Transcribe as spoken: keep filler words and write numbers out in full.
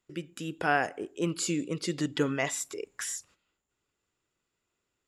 a bit deeper into into the domestics.